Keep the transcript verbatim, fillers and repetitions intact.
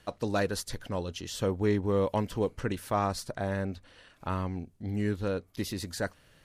up the latest technology. So we were onto it pretty fast and um, knew that this is exactly